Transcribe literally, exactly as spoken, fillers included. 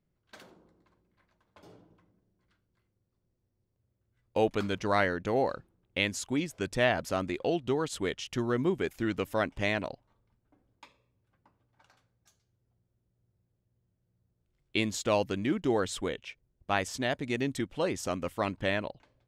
Open the dryer door and squeeze the tabs on the old door switch to remove it through the front panel. Install the new door switch by snapping it into place on the front panel.